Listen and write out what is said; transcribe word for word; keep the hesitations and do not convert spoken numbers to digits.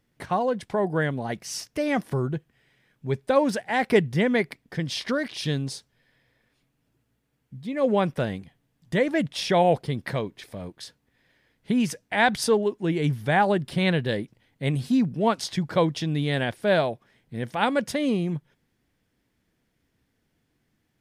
college program like Stanford, with those academic constrictions, you know one thing, David Shaw can coach, folks. He's absolutely a valid candidate, and he wants to coach in the N F L. And if I'm a team,